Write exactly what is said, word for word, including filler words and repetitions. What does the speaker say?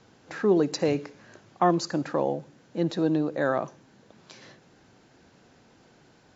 truly take arms control into a new era.